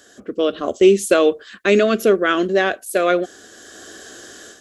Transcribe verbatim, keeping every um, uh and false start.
comfortable and healthy. So I know it's around that. So I want